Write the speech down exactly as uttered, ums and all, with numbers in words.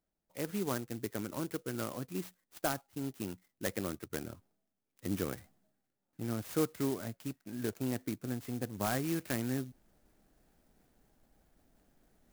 Everyone can become an entrepreneur or at least start thinking like an entrepreneur. Enjoy. You know, it's so true. I keep looking at people and saying that why are you trying to